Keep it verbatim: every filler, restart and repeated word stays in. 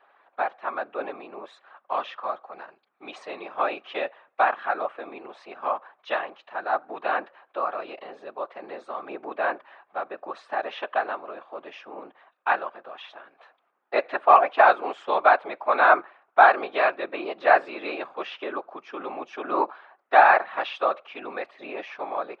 بر تمدن مینوس آشکار کنند. میسنی هایی که برخلاف مینوسی ها جنگ طلب بودند، دارای انضباط نظامی بودند و به گسترش قلمرو خودشون علاقه داشتند. اتفاقی که از اون صحبت میکنم برمیگرده به یه جزیره خوشگل و کوچولو موچولو در هشتاد کیلومتری شمال